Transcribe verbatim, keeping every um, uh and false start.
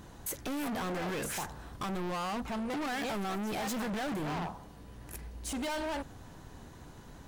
and on the roof, on the wall, or along the edge of a building. 주변 환